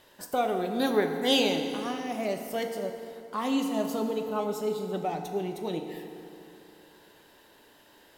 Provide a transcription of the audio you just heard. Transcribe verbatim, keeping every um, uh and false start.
I started remembering, man, I had such a, I used to have so many conversations about twenty twenty.